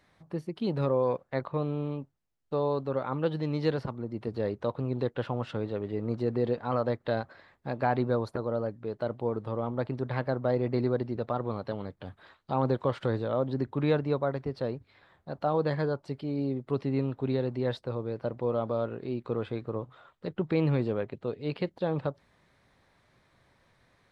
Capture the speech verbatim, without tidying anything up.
ভাবতেছি কি ধরো এখন তো ধরো আমরা যদি নিজেরা সাপ্লাই দিতে যাই তখন কিন্তু একটা সমস্যা হয়ে যাবে, যে নিজেদের আলাদা একটা আহ, গাড়ি ব্যবস্থা করা লাগবে। তারপর ধরো আমরা কিন্তু ঢাকার বাইরে ডেলিভারি দিতে পারবো না তেমন একটা, তো আমাদের কষ্ট হয়ে যাবে। আর যদি কুরিয়ার দিয়ে পাঠাতে চাই আহ, তাও দেখা যাচ্ছে কি প্রতিদিন কুরিয়ারে দিয়ে আসতে হবে, তারপর আবার এই করো সেই করো, তো একটু পেইন হয়ে যাবে আর কি। তো এই ক্ষেত্রে আমি ভাব